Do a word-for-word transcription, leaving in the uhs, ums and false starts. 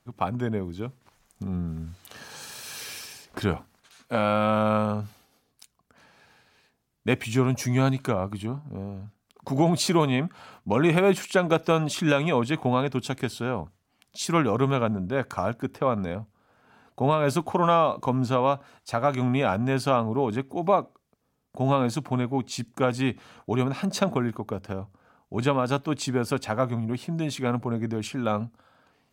이거 반대네요, 그죠? 음, 그래요. 아, 내 비주얼은 중요하니까, 그죠? 예. 구공칠오 님, 멀리 해외 출장 갔던 신랑이 어제 공항에 도착했어요. 칠월 여름에 갔는데 가을 끝에 왔네요. 공항에서 코로나 검사와 자가격리 안내사항으로 어제 꼬박 공항에서 보내고 집까지 오려면 한참 걸릴 것 같아요. 오자마자 또 집에서 자가격리로 힘든 시간을 보내게 될 신랑.